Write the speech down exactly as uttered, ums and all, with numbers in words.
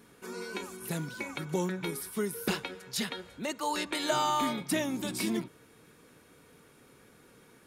Zambia, we born those first. Ja, make a we belong. Ten the chin.